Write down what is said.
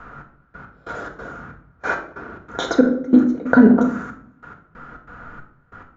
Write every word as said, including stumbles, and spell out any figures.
Четвертый канал.